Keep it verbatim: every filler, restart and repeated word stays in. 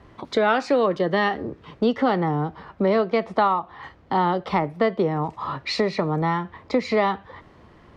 主要是我觉得你可能没有 get 到呃凯子的点是什么呢？就是